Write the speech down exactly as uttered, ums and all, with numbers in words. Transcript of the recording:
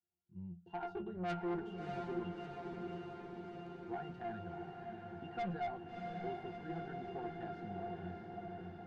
Mm, Possibly my favorite streamer of all time, Ryan Tannehill. He comes out, goes for three hundred four passing yards,